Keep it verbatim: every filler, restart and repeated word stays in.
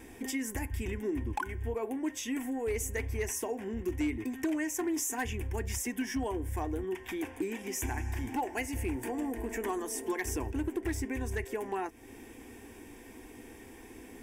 daquele mundo. E por algum motivo, esse daqui é só o mundo dele. Então essa mensagem pode ser do João, falando que ele está aqui. Bom, mas enfim, vamos continuar a nossa exploração. Pelo que eu tô percebendo, isso daqui é uma...